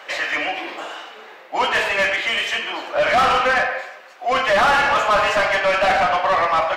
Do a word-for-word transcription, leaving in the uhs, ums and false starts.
σε δημούτου. Ούτε στην επιχείρησή του εργάζονται, ούτε άλλοι προσπαθήσαν και το εντάξαν το πρόγραμμα αυτό.